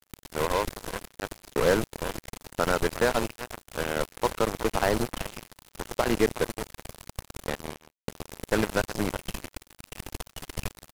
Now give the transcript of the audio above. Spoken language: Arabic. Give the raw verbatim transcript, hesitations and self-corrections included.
هو سؤال. فانا بالفعل آه، بفكر بصوت عالي بصوت عالي جدا، يعني بكلم نفسي